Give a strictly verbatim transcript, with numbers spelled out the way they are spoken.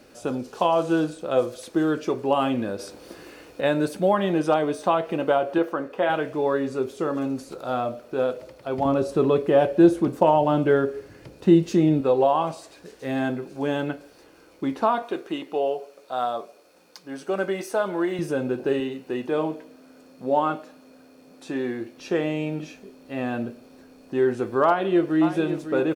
Some causes of spiritual blindness. And this morning, as I was talking about different categories of sermons uh, that I want us to look at, this would fall under teaching the lost. And when we talk to people, uh, there's going to be some reason that they, they don't want to change, and there's a variety of reasons, but if